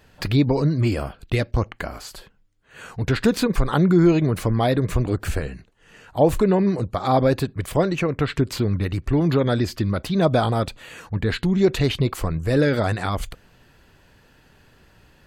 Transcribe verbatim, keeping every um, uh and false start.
Geber und mehr, der Podcast. Unterstützung von Angehörigen und Vermeidung von Rückfällen. Aufgenommen und bearbeitet mit freundlicher Unterstützung der Diplomjournalistin Martina Bernhard und der Studiotechnik von Welle Rhein-Erft.